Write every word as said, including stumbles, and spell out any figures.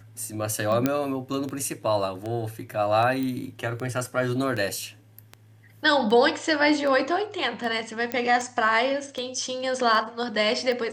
Esse Maceió é meu, meu plano principal lá. Eu vou ficar lá e quero conhecer as praias do Nordeste. Não, o bom é que você vai de oito a oitenta, né? Você vai pegar as praias quentinhas lá do Nordeste, depois